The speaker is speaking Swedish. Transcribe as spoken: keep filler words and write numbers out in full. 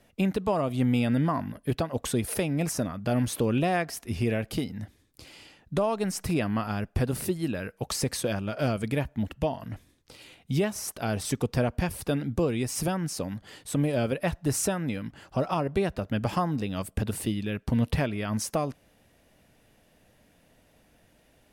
Inte bara av gemene man utan också i fängelserna där de står lägst i hierarkin. Dagens tema är pedofiler och sexuella övergrepp mot barn. Gäst är psykoterapeuten Börje Svensson som i över ett decennium har arbetat med behandling av pedofiler på Norrtäljeanstalt.